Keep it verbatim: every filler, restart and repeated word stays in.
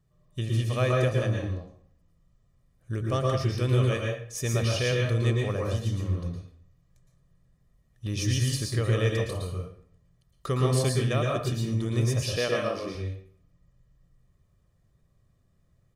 Il vivra éternellement. Le pain que je donnerai, c'est ma chair donnée pour la vie du monde. Les Juifs se querellaient entre eux. Comment celui-là peut-il nous donner sa chair à manger ?